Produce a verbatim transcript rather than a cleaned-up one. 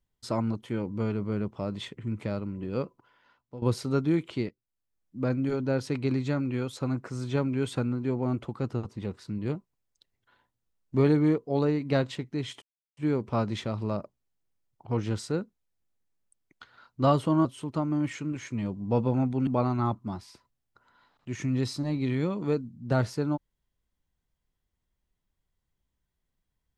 anlatıyor, böyle böyle padişah hünkârım diyor. Babası da diyor ki ben diyor derse geleceğim diyor, sana kızacağım diyor, sen de diyor bana tokat atacaksın diyor. Böyle bir olayı gerçekleştiriyor padişahla hocası. Daha sonra Sultan Mehmet şunu düşünüyor: babama bunu bana ne yapmaz düşüncesine giriyor ve derslerini